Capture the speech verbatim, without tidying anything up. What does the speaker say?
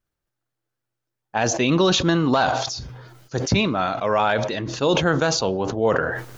As the Englishmen left, Fatima arrived and filled her vessel with water.